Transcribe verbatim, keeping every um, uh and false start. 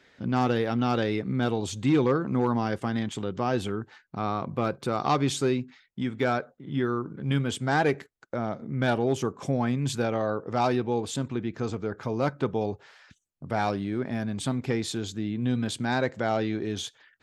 not a, I'm not a metals dealer, nor am I a financial advisor. Uh, but uh, obviously, you've got your numismatic uh, metals or coins that are valuable simply because of their collectible value. And in some cases, the numismatic value is